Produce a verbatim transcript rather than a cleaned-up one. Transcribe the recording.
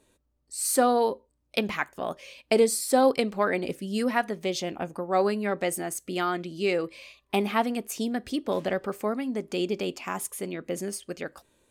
so impactful. It is so important if you have the vision of growing your business beyond you and having a team of people that are performing the day-to-day tasks in your business with your clients.